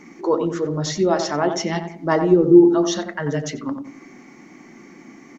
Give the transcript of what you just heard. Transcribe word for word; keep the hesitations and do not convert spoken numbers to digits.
informazioa zabaltzeak balio du gauzak aldatzeko.